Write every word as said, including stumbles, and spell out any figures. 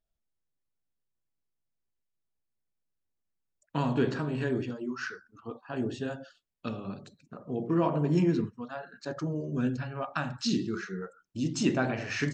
哦，对，他们一些有些优势，比如说它有些呃，我不知道那个英语怎么说，它在中文它就说按季，就是一季大概是十